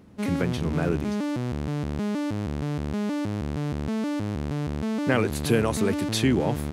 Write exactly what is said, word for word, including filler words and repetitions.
conventional melodies. Now let's turn oscillator two off